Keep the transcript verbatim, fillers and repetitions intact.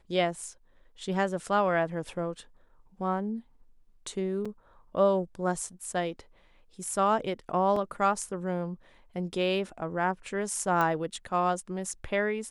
Yes, she has a flower at her throat. One, two, oh, blessed sight! He saw it all across the room, and gave a rapturous sigh which caused Miss Perry's